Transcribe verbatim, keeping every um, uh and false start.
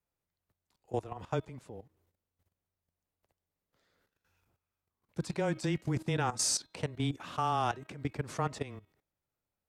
or that I'm hoping for. But to go deep within us can be hard. It can be confronting.